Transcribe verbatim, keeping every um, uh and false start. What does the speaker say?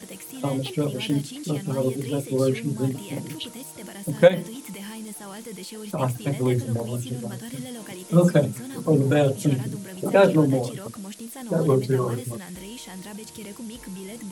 declarations, declarations and okay. Oh, I can't believe the more okay. Oh, the bad thing. That's no more. That will be all right.